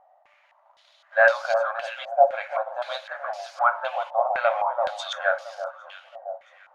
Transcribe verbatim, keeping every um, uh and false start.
La educación es vista frecuentemente como un fuerte motor de la movilidad social.